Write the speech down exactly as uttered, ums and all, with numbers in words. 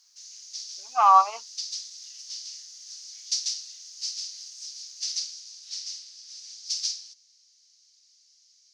Đúng rồi.